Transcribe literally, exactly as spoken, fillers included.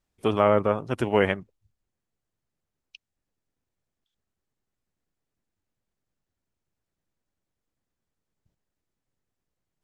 Pues la verdad, ese tipo de gente.